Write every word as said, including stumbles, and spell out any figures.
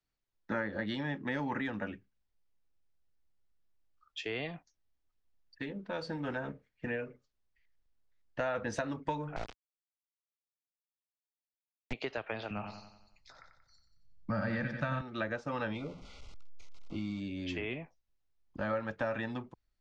Está- Aquí me, medio aburrido en realidad. Sí, Sí, no estaba haciendo nada en general. Estaba pensando un poco. ¿y qué estás pensando? Bueno, ayer estaba en la casa de un amigo y Sí, a ver, me estaba riendo un poco.